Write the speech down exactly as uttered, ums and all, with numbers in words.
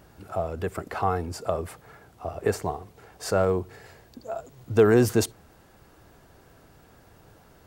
uh, different kinds of uh, Islam. So uh, there is this